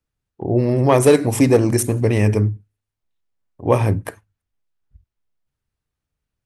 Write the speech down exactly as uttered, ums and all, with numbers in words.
ومع ذلك مفيدة لجسم البني آدم. وهج.